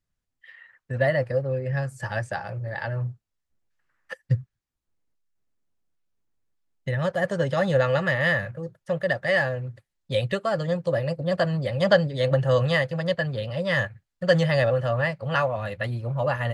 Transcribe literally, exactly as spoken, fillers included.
Từ đấy là kiểu tôi ha, sợ sợ người lạ luôn. Thì đó tới tôi từ chối nhiều lần lắm mà tôi, xong cái đợt đấy là dạng trước đó tôi nhắn tôi bạn ấy cũng nhắn tin dạng nhắn tin dạng bình thường nha, chứ không phải nhắn tin dạng ấy nha, nhắn tin như hai ngày bạn bình thường ấy, cũng lâu rồi tại vì cũng hỏi bài